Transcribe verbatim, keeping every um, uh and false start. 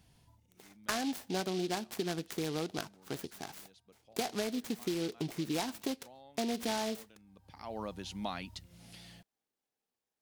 And not only that, you'll have a clear roadmap for success. Get ready to feel enthusiastic, energized, the power of his might.